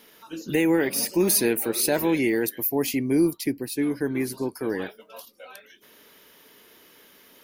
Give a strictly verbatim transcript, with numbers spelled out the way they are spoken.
They were exclusive for several years before she moved to pursue her musical career.